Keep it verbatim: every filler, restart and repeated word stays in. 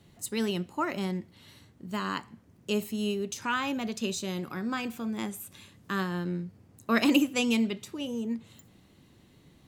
It's really important that if you try meditation or mindfulness um, or anything in between,